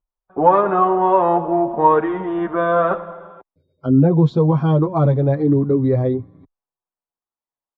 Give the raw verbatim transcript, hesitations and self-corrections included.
ونراه قريبا annaguse waxaanu aragnaa inuu dhow yahay